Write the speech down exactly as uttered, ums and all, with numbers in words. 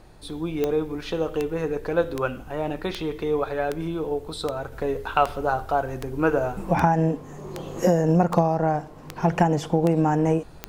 isugu yeeray bulshada qaybaheeda kala duwan ayaana ka sheekay waxyaabihii oo ku soo arkay xaafadaha qaar ee degmada waxaan marka hore halkaan iskugu imaanay